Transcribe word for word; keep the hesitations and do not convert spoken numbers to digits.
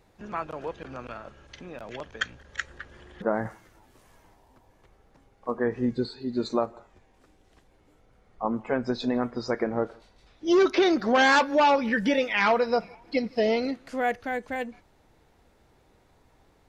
This man don't weapon on that. He need a weapon. Guy. Okay, he just he just left. I'm transitioning onto second hook. You can grab while you're getting out of the fucking thing. Cred, cred, cred.